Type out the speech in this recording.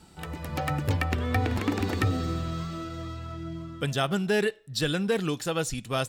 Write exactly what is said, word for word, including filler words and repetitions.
ਪੰਜਾਬ ਅੰਦਰ ਜਲੰਧਰ ਲੋਕ ਸਭਾ ਸੀਟ ਵਾਸਤੇ